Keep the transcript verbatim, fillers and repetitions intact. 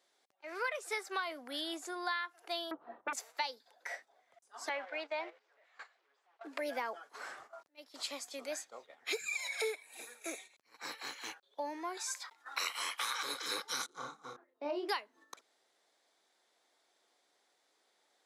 Everybody says my weasel laugh thing is fake. So breathe in, breathe out. Make your chest do this. Okay. Almost. There you go.